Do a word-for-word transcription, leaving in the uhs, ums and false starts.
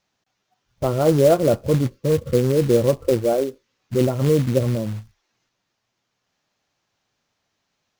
Par ailleurs, la production craignait des représailles de l'armée birmane.